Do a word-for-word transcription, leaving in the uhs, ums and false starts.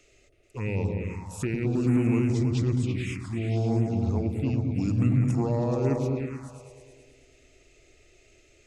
Uh, family relationships are strong and healthy. Women thrive.